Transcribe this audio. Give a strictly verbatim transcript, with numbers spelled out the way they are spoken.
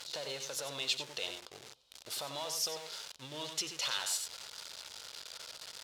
tarefas ao mesmo tempo. O famoso multitask.